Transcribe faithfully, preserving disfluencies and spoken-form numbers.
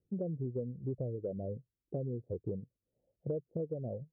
गान्धीजों दिथा होजानाय तामिल सावथुन रत्चागनआव